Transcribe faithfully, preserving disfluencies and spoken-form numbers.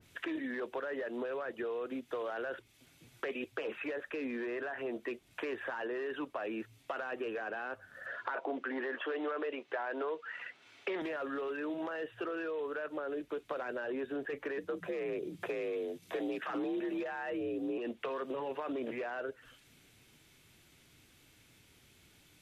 que vivió por allá en Nueva York y todas las peripecias que vive la gente que sale de su país para llegar a, a cumplir el sueño americano, y me habló de un maestro de obra, hermano, y pues para nadie es un secreto que, que, que mi familia y mi entorno familiar